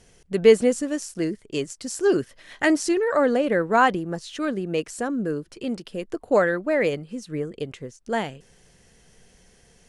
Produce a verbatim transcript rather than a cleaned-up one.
The business of a sleuth is to sleuth, and sooner or later Roddy must surely make some move to indicate the quarter wherein his real interest lay.